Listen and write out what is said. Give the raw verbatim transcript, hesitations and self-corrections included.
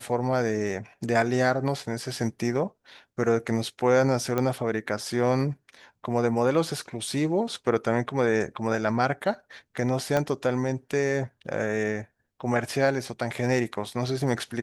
forma de, de aliarnos en ese sentido, pero de que nos puedan hacer una fabricación como de modelos exclusivos, pero también como de, como de la marca, que no sean totalmente eh, comerciales o tan genéricos. No sé si me explico.